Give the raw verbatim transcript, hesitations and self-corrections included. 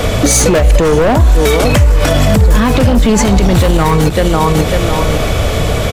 This leftover. I have taken three centimeter long, meter long, meter long.